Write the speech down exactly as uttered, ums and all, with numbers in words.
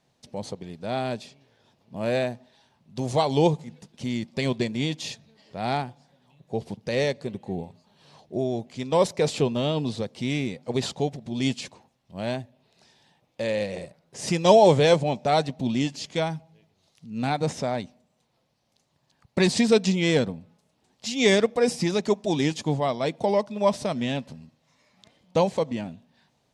responsabilidade, não é? Do valor que, que tem o DENIT, tá? O corpo técnico. O que nós questionamos aqui é o escopo político, não é? É, se não houver vontade política, nada sai. Precisa dinheiro. Dinheiro precisa que o político vá lá e coloque no orçamento. Então, Fabiano,